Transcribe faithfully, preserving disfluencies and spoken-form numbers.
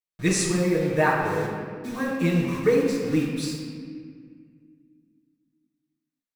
This way and that way, we went in great leaps.